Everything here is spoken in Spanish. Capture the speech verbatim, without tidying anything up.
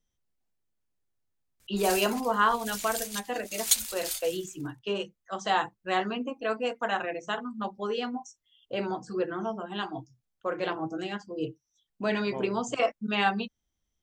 Y ya habíamos bajado una parte de una carretera súper feísima, que, o sea, realmente creo que para regresarnos no podíamos eh, mo- subirnos los dos en la moto, porque la moto no iba a subir. Bueno, mi Oh, primo se me da